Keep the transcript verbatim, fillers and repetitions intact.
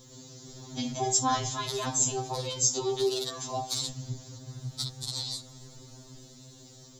And that's why I find young Singaporeans don't do enough of.